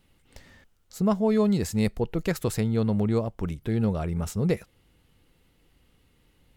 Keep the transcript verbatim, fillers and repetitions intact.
スマホ用にですね、ポッドキャスト専用の無料アプリというのがありますので、